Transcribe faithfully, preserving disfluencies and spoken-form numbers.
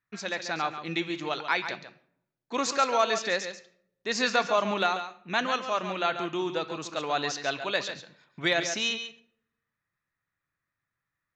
selection of individual item. Kruskal-Wallis test. This is the formula, manual formula to do the Kruskal-Wallis calculation, where C